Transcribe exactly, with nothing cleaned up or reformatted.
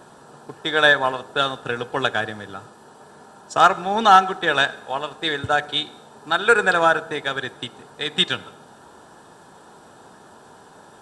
കുട്ടികളെ വളർത്തുക അത്ര എളുപ്പമുള്ള കാര്യമില്ല. സാർ മൂന്ന് ആൺകുട്ടികളെ വളർത്തി വലുതാക്കി നല്ലൊരു നിലവാരത്തേക്ക് അവർ എത്തി എത്തിയിട്ടുണ്ട്.